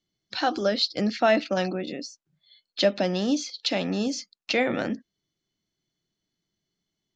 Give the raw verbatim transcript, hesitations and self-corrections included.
published in five languages: Japanese, Chinese, German.